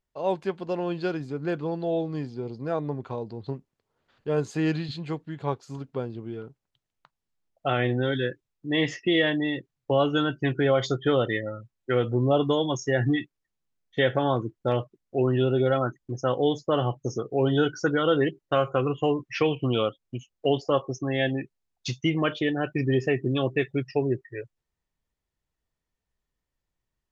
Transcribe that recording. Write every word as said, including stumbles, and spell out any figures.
Altyapıdan oyuncular izliyor. LeBron'un oğlunu izliyoruz. Ne anlamı kaldı onun? Yani seyirci için çok büyük haksızlık bence bu ya. Aynen öyle. Neyse ki yani bazılarına tempo yavaşlatıyorlar ya. Ya bunlar da olmasa yani şey yapamazdık. Taraf, oyuncuları göremezdik. Mesela All Star haftası. Oyuncuları kısa bir ara verip taraftarlara şov, şov sunuyorlar. All Star haftasında yani ciddi bir maç yerine herkes bireysel yeteneğini ortaya koyup şov yapıyor.